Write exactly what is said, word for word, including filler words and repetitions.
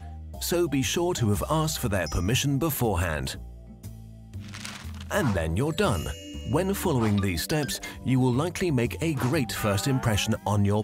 so be sure to have asked for their permission beforehand. And then you're done. When following these steps, you will likely make a great first impression on your